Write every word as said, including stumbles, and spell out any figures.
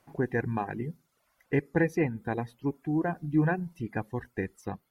acque termali e presenta la struttura di un'antica fortezza.